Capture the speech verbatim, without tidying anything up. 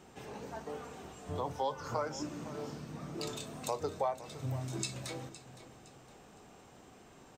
Então volta e faz. Falta quatro.